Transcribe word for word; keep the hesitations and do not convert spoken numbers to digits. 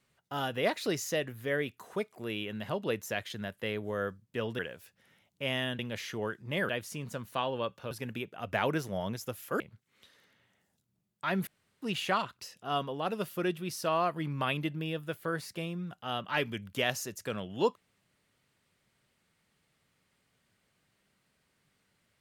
Uh, they actually said very quickly in the Hellblade section that they were building and a short narrative. I've seen some follow-up posts going to be about as long as the first game. I'm really shocked. Um, a lot of the footage we saw reminded me of the first game. Um, I would guess it's going to look